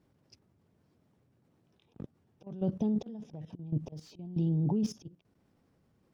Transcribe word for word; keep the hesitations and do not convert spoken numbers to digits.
Por lo tanto, la fragmentación lingüística